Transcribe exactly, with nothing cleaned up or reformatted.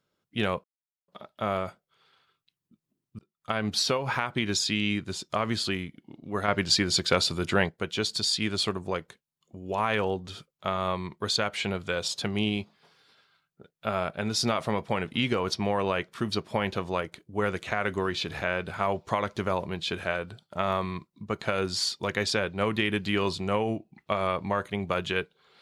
you know, uh, I'm so happy to see this. Obviously, we're happy to see the success of the drink, but just to see the sort of like wild um, reception of this, to me, uh, and this is not from a point of ego, it's more like proves a point of like where the category should head, how product development should head. Um, because like I said, no data deals, no uh, marketing budget,